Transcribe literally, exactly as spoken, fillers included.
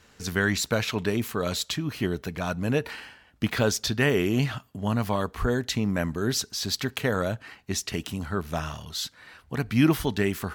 It's a very special day for us, too, here at the God Minute, because today, one of our prayer team members, Sister Kara, is taking her vows. What a beautiful day for